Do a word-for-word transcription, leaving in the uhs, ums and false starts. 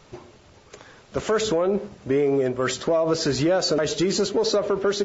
The first one being in verse twelve, it says, yes, and Christ Jesus will suffer persecution